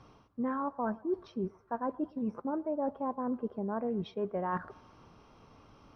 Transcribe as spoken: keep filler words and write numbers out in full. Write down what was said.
نه آقا هیچ چیز، فقط یک ریسمان پیدا کردم که کنار ریشه درخت بود.